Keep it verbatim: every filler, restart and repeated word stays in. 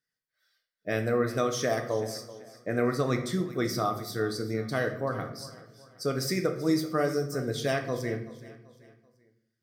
And there was no shackles, and there was only two police officers in the entire courthouse. So to see the police presence and the shackles,